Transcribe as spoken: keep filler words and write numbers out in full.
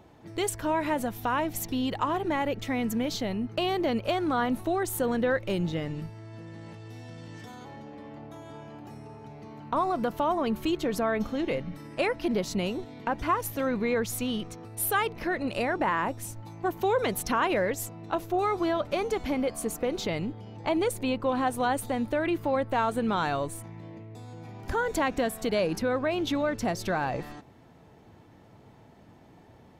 This car has a five-speed automatic transmission and an inline four-cylinder engine. All of the following features are included: air conditioning, a pass-through rear seat, side curtain airbags, performance tires, a four-wheel independent suspension, and this vehicle has less than thirty-four thousand miles. Contact us today to arrange your test drive.